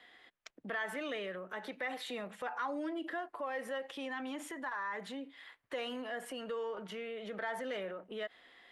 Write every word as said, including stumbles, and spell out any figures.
Brasileiro, aqui pertinho, que foi a única coisa que na minha cidade tem, assim, do, de, de brasileiro. E